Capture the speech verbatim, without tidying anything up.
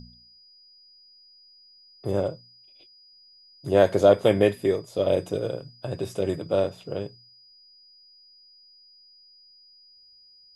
Yeah. Yeah, because I play midfield, so I had to I had to study the best, right?